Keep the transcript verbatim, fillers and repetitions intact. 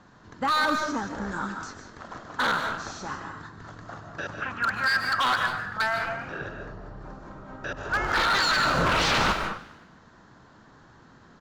Thou shalt not. I shall. Can you hear the organ play?